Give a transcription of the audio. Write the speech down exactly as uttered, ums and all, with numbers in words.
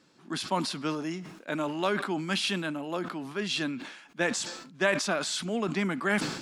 responsibility and a local mission and a local vision that's that's a smaller demographic